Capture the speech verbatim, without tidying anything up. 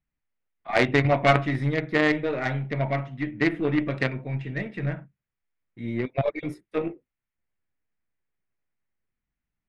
Aí tem uma partezinha que é ainda, ainda tem uma parte de, de Floripa que é no continente, né? E eu moro em São,